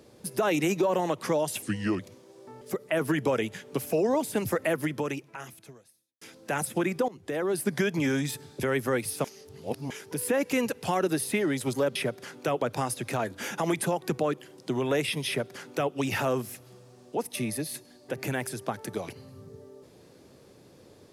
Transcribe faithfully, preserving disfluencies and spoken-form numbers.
died, he got on a cross for you, for everybody before us and for everybody after us. That's what he done. There is the good news. Very, very simple. The second part of the series was leadership, dealt by Pastor Kyle. And we talked about the relationship that we have with Jesus that connects us back to God.